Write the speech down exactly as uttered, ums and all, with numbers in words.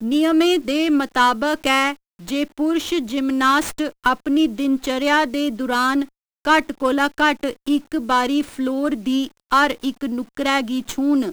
नियमें दे मताबक ऐ जे पुरश जिमनास्ट अपनी दिनचर्या दे दुरान घट्ट कोला घट्ट इक बारी फ्लोर दी हर इक नुक्करै गी छूह्न।